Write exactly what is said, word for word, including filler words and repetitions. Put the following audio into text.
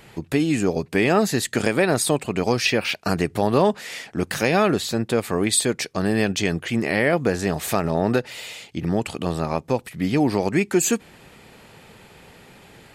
aux pays européens. C'est ce que révèle un centre de recherche indépendant, le C R E A, le Center for Research on Energy and Clean Air, basé en Finlande. Il montre dans un rapport publié aujourd'hui que ce